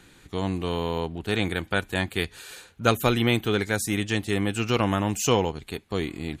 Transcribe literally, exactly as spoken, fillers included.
secondo Butera in gran parte anche dal fallimento delle classi dirigenti del Mezzogiorno, ma non solo, perché poi il